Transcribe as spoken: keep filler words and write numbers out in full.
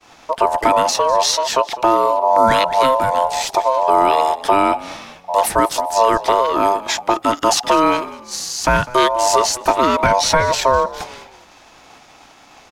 que vous connaissez aussi, ceux qui parlent moins bien de l'industrie, là, et que des fois tu te dis, ok, euh, je sais pas, est-ce que ça existe vraiment, ça, ça?